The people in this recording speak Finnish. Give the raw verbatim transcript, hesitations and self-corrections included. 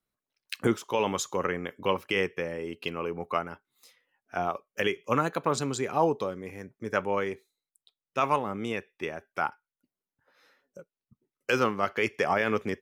yksi kolmoskorin Golf G T I:kin oli mukana. Ää, eli on aika paljon semmoisia autoja, mihin, mitä voi tavallaan miettiä, että, että on vaikka itse ajanut niitä